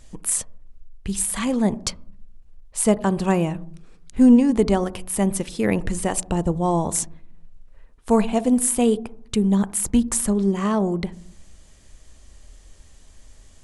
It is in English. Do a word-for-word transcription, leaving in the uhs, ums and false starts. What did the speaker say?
"Be silent," said Andrea, who knew the delicate sense of hearing possessed by the walls. "For heaven's sake, do not speak so loud."